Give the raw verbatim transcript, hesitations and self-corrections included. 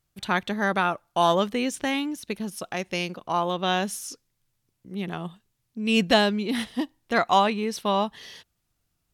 talk to her about all of these things because I think all of us, you know, need them. They're all useful.